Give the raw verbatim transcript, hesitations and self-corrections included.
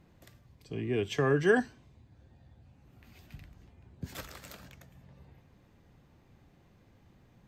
So you get a charger.